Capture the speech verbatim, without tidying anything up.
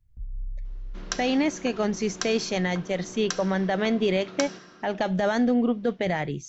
Feines que consisteixen a exercir comandament directe al capdavant d'un grup d'operaris.